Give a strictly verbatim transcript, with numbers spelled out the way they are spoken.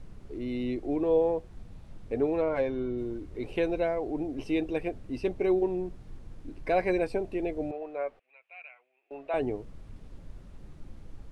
y uno en una el, engendra un, el siguiente la gen- y siempre un cada generación tiene como una, una tara, un, un daño.